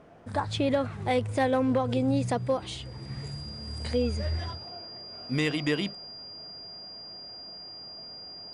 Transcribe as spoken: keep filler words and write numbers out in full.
Quartier-là, avec sa Lamborghini, sa Porsche grise. Mais Ribéry